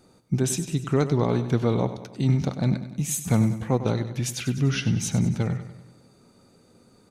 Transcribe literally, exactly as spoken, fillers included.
The city gradually developed into an eastern product distribution center.